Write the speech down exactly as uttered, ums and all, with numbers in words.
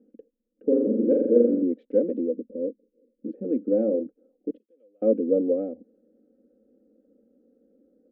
Toward the extremity of the park was hilly ground, which had been allowed to run wild.